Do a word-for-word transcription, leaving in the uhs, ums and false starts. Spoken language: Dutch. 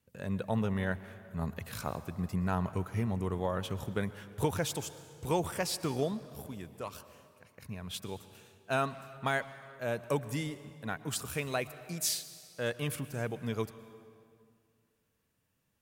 En de andere meer, en dan, ik ga altijd met die namen ook helemaal door de war, zo goed ben ik. Progestos, progesteron, goeiedag, ik krijg echt niet aan mijn strot. Um, maar uh, ook die, nou, oestrogeen lijkt iets uh, invloed te hebben op neurotische